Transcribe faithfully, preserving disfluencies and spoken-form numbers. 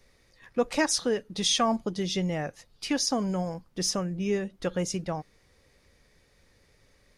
L'Orchestre de chambre de Genève tire son nom de son lieu de résidence.